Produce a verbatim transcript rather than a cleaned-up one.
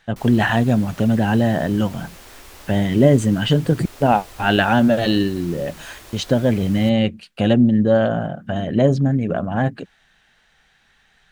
كل حاجة معتمدة على اللغة. فلازم عشان تطلع على عمل، تشتغل هناك، كلام من ده، فلازم يبقى معاك